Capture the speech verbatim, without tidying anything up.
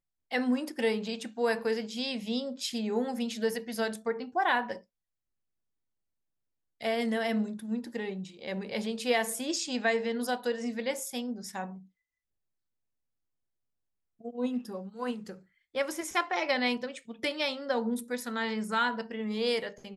É muito grande. E, tipo, é coisa de vinte e um, vinte e dois episódios por temporada. É, não, é muito, muito grande. É, mu- a gente assiste e vai vendo os atores envelhecendo, sabe? Muito, muito. E aí você se apega, né? Então, tipo, tem ainda alguns personagens lá da primeira